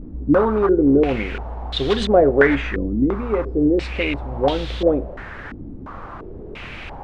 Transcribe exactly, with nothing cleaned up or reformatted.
millimeter to millimeter. So what is my ratio? Maybe it's in this case one point